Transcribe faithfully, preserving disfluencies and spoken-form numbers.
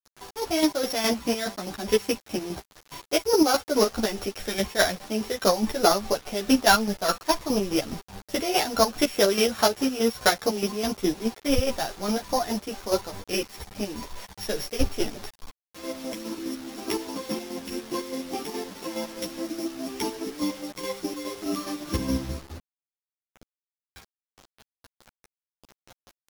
Hi guys, it's Anthea from Country sixteen. If you love the look of antique furniture, I think you're going to love what can be done with our crackle medium. Today I'm going to show you how to use crackle medium to recreate that wonderful antique look of aged paint. So stay tuned.